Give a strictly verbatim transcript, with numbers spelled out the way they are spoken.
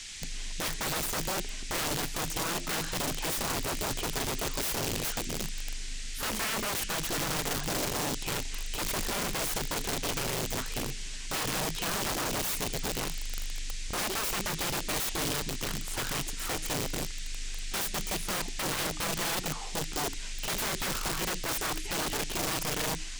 مناسبات معرفتی آخر کسب عاداتی درجه حسینی شدیم. همه رفتارها را راهنمایی کرد که چطور به صفات دیگری داخل و حرکه ها را آرستگی بودند. معرف دیگری بس نبودند، فقط فاطمه بود. از اتفاق او هم آورد خوب بود که زوج خواهر بزرگتری را که نداره